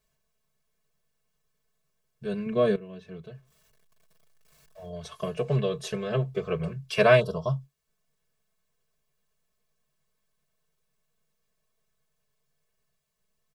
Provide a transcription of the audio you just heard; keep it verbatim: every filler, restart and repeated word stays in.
면과 여러 가지 재료들. 어, 잠깐만 조금 더 질문해 볼게 그러면. 계란이 들어가?